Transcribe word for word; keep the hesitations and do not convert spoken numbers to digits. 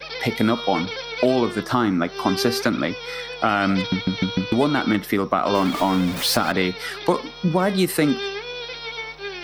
picking up on all of the time, like consistently. Um, won that midfield battle on, on Saturday. But why do you think